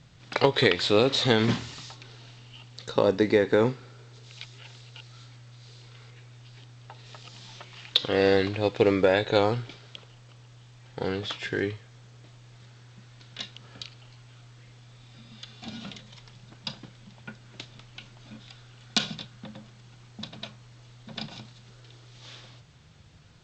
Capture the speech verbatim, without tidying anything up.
Okay, so that's him. Clyde the Gecko. And I'll put him back on, on his tree.